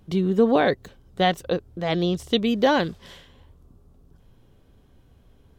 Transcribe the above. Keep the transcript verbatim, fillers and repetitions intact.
do the work that's uh, that needs to be done.